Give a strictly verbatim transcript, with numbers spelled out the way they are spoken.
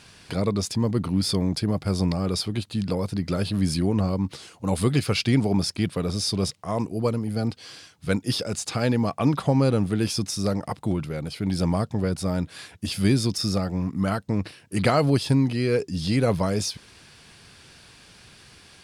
Gerade das Thema Begrüßung, Thema Personal, dass wirklich die Leute die gleiche Vision haben und auch wirklich verstehen, worum es geht, weil das ist so das A und O bei dem Event. Wenn ich als Teilnehmer ankomme, dann will ich sozusagen abgeholt werden. Ich will in dieser Markenwelt sein. Ich will sozusagen merken, egal wo ich hingehe, jeder weiß,